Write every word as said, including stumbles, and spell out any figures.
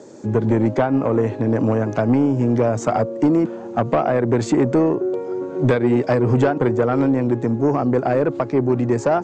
Berdirikan oleh nenek moyang kami hingga saat ini, apa air bersih itu dari air hujan. Perjalanan yang ditempuh ambil air pakai bodi desa